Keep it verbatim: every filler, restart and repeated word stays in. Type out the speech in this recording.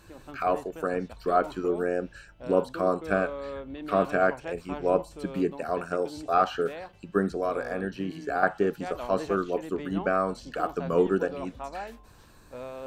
powerful frame, drive to the rim, loves contact, contact, and he loves to be a downhill slasher. He brings a lot of energy. He's active. He's a hustler. Loves the rebounds. He's got the motor that needs.